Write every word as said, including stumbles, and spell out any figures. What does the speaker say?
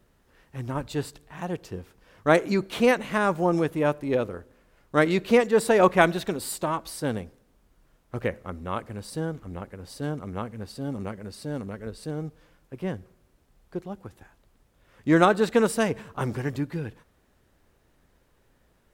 and not just additive, right? You can't have one without the other, right? You can't just say, okay, I'm just going to stop sinning. Okay, I'm not going to sin, I'm not going to sin, I'm not going to sin, I'm not going to sin, I'm not going to sin. Again, good luck with that. You're not just going to say, I'm going to do good.